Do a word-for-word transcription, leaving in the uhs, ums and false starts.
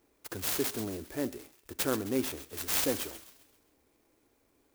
consistently impending, determination is essential.